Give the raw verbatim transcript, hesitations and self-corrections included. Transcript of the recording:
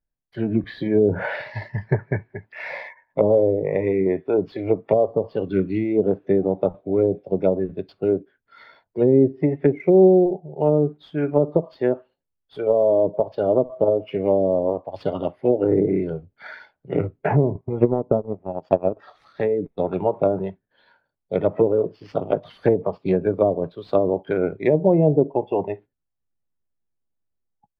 Plus luxueux. Ouais, et toi, tu veux pas sortir du lit, rester dans ta couette, regarder des trucs. Mais s'il fait chaud, heu, tu vas sortir. Tu vas partir à la plage, tu vas partir à la forêt, heu, heu, les montagnes, ça ça va être frais dans les montagnes. Heu, la forêt aussi, ça va être frais parce qu'il y a des arbres et tout ça, donc heu, il y a moyen de contourner.